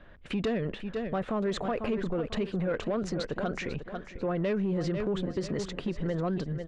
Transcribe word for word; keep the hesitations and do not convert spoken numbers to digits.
If you don't, my father is quite capable of taking her at once into the country, though I know he has important business to keep him in London.